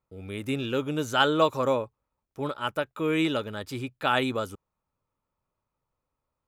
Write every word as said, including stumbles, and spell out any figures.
उमेदीन लग्न जाल्लों खरो, पूण आतां कळ्ळी लग्नाची ही काळी बाजू.